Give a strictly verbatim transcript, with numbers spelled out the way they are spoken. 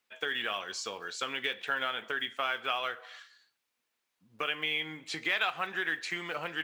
thirty dollars silver. Some to get turned on at thirty-five dollars. But I mean, to get one hundred or two hundred